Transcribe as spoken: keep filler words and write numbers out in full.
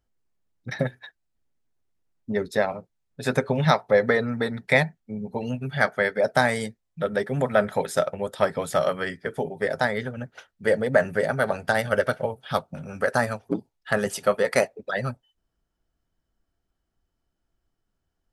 Nhiều trò. Bây giờ tôi cũng học về bên bên cát, cũng học về vẽ tay. Đợt đấy có một lần khổ sở, một thời khổ sở vì cái vụ vẽ tay ấy luôn á. Vẽ mấy bản vẽ mà bằng tay. Hồi đấy bác có học vẽ tay không? Hay là chỉ có vẽ kẹt máy thôi?